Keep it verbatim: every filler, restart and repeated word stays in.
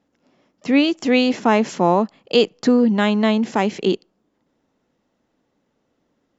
three three five four eight two nine nine five eight